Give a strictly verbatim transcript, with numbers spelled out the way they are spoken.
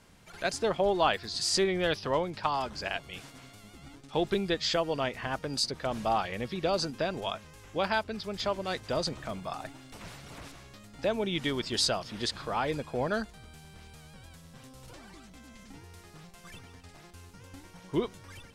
That's their whole life, is just sitting there throwing cogs at me, hoping that Shovel Knight happens to come by. And if he doesn't, then what? What happens when Shovel Knight doesn't come by? Then what do you do with yourself? You just cry in the corner? Whoop.